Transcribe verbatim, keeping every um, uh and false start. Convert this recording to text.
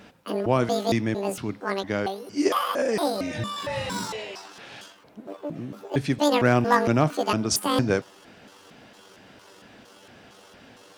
and Y V members would go, yay! If you've been around long enough, you understand that.